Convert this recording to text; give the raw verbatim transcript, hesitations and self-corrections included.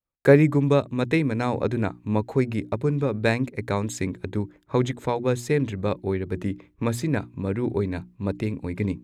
ꯀꯔꯤꯒꯨꯝꯕ ꯃꯇꯩ-ꯃꯅꯥꯎ ꯑꯗꯨꯅ ꯃꯈꯣꯏꯒꯤ ꯑꯄꯨꯟꯕ ꯕꯦꯡꯛ ꯑꯦꯀꯥꯎꯟꯠꯁꯤꯡ ꯑꯗꯨ ꯍꯧꯖꯤꯛ ꯐꯥꯎꯕ ꯁꯦꯝꯗ꯭ꯔꯤꯕ ꯑꯣꯏꯔꯕꯗꯤ ꯃꯁꯤꯅ ꯃꯔꯨꯑꯣꯏꯅ ꯃꯇꯦꯡ ꯑꯣꯏꯒꯅꯤ꯫